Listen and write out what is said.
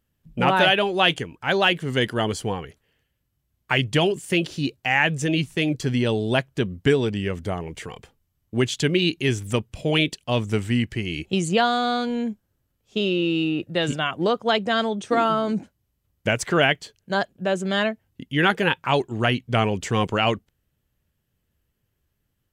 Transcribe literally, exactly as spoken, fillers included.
Not Why? that I don't like him. I like Vivek Ramaswamy. I don't think he adds anything to the electability of Donald Trump, which to me is the point of the V P. He's young. He does he, not look like Donald Trump. That's correct. Not doesn't matter. You're not going to outright Donald Trump or out